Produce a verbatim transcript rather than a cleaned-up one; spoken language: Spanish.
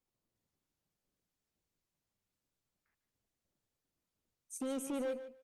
Sí, sí, de,